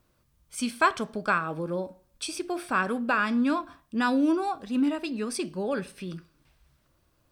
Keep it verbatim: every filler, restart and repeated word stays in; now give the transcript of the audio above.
Si fa troppo cavolo, ci si può fare un bagno na uno ri meravigliosi golfi.